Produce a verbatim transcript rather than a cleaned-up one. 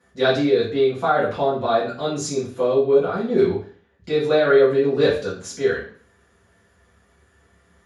The idea of being fired upon by an unseen foe would, I knew, give Larry a real lift of the spirit.